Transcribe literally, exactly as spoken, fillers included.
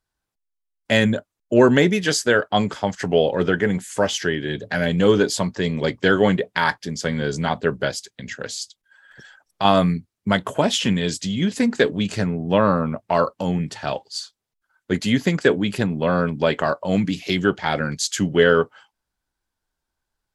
and or maybe just they're uncomfortable or they're getting frustrated, and I know that something like they're going to act in something that is not their best interest. Um, my question is, do you think that we can learn our own tells? Like, do you think that we can learn like our own behavior patterns to where